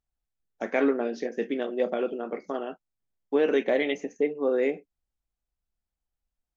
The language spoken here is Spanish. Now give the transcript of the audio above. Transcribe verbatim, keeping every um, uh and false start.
sacarle una benzodiazepina de un día para el otro a una persona, puede recaer en ese sesgo de